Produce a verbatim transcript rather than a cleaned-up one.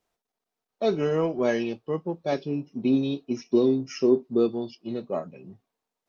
A girl wearing a purple patterned beanie is blowing soap bubbles in a garden.